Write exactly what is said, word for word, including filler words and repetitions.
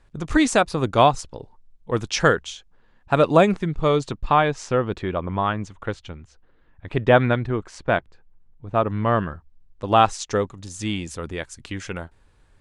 The precepts of the Gospel, or the Church, have at length imposed a pious servitude on the minds of Christians, and condemned them to expect, without a murmur, the last stroke of disease or the executioner.